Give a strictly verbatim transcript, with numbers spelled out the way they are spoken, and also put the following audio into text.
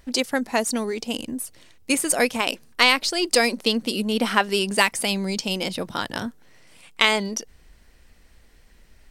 different personal routines. This is okay. I actually don't think that you need to have the exact same routine as your partner. And